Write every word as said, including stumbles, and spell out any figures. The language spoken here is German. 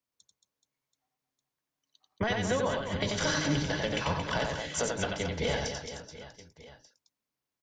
Mein Sohn, ich fragte mich nach dem Kaufpreis, sowie nach dem Wert.